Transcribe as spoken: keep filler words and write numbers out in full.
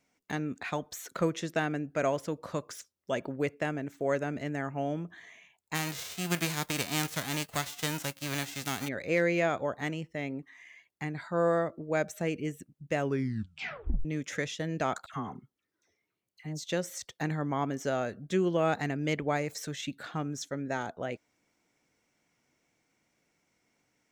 and helps coaches them and but also cooks like with them and for them in their home. And she would be happy to answer any questions, like even if she's not in your area or anything. And her website is belly nutrition dot com. And it's just, and her mom is a doula and a midwife. So she comes from that like